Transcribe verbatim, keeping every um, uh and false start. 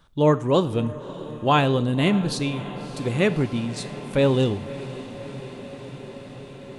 Lord Ruthven, while on an embassy to the Hebrides, fell ill.